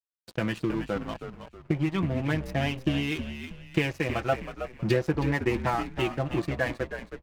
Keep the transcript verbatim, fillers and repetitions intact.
मैं शुरू कर रहा हूँ। तो ये जो मोमेंट्स हैं कि कैसे मतलब जैसे तुमने देखा एकदम उसी टाइम पे